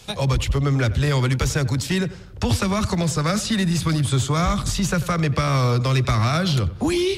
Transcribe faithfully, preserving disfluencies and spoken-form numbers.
Oh bah tu peux même l'appeler, on va lui passer un coup de fil pour savoir comment ça va, s'il est disponible ce soir, si sa femme n'est pas dans les parages. Oui.